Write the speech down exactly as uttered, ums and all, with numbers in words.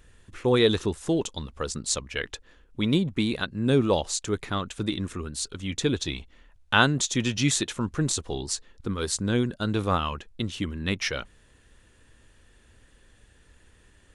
Employ a little thought on the present subject, we need be at no loss to account for the influence of utility, and to deduce it from principles the most known and avowed in human nature.